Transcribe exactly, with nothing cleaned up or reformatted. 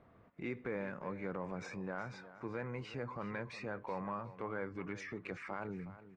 είπε ο γερο-Βασιλιάς, που δεν είχε χωνέψει ακόμα το γαϊδουρίσιο κεφάλι.